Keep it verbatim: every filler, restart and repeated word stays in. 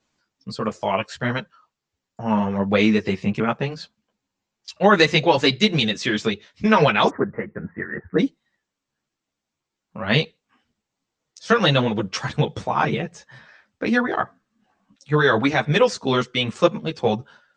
some sort of thought experiment um, or way that they think about things. Or they think, well, if they did mean it seriously, no one else would take them seriously, right? Certainly no one would try to apply it. But here we are. Here we are. We have middle schoolers being flippantly told